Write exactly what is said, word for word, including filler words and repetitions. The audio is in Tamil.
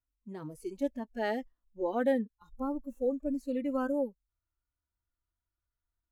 நாம செஞ்ச தப்ப வார்டன் அப்பாவுக்கு ஃபோன் பண்ணி சொல்லிடுவாரோ?